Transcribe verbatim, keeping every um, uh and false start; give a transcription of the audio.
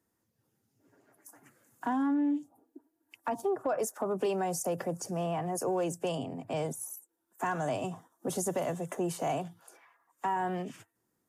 Um, I think what is probably most sacred to me and has always been is family, which is a bit of a cliche. Um,